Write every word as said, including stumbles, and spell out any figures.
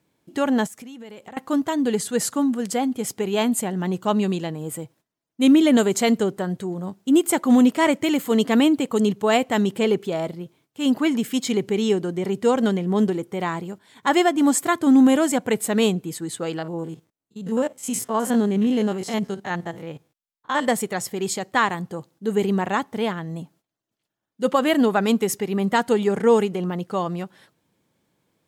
Torna a scrivere raccontando le sue sconvolgenti esperienze al manicomio milanese. Nel millenovecentottantuno inizia a comunicare telefonicamente con il poeta Michele Pierri, che in quel difficile periodo del ritorno nel mondo letterario aveva dimostrato numerosi apprezzamenti sui suoi lavori. I due si sposano nel millenovecentottantatré. Alda si trasferisce a Taranto, dove rimarrà tre anni. Dopo aver nuovamente sperimentato gli orrori del manicomio,